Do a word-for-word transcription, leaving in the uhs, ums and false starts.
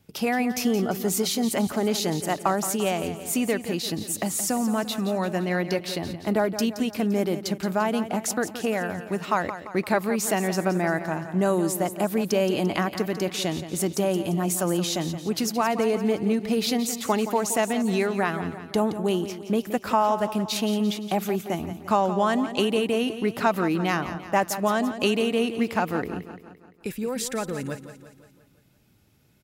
caring team of physicians and clinicians at R C A see their patients as so much more than their addiction and are deeply committed to providing expert care with heart. Recovery Centers of America knows that every day in active addiction is a day in isolation, which is why they admit new patients twenty-four seven year-round. Don't wait. Make the call that can change everything. Call one eight eight eight recovery now. That's one eight eight eight recovery. If you're struggling with